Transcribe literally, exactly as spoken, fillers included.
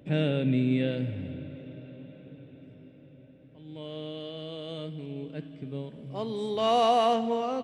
حامية. الله أكبر. الله أكبر.